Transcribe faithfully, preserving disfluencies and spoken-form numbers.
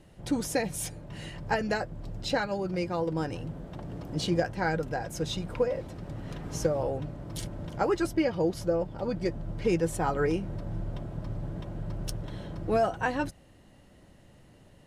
two cents and that channel would make all the money. And she got tired of that, so she quit. So I would just be a host though. I would get paid a salary. Well, I have